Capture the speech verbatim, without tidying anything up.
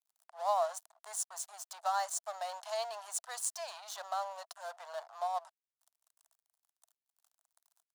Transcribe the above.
was that this was his device for maintaining his prestige among the turbulent mob.